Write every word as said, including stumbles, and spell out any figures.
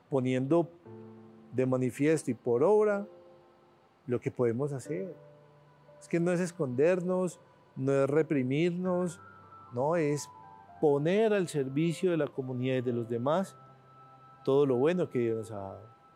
poniendo de manifiesto y por obra lo que podemos hacer. Es que no es escondernos, no es reprimirnos, no, es poner al servicio de la comunidad y de los demás todo lo bueno que Dios nos ha dado.